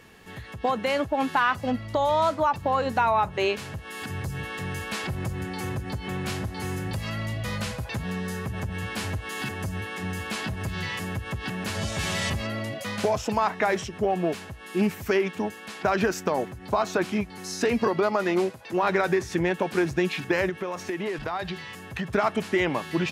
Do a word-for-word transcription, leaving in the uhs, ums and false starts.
podendo contar com todo o apoio da O A B. Posso marcar isso como um feito da gestão. Faço aqui, sem problema nenhum, um agradecimento ao presidente Délio pela seriedade que trata o tema, por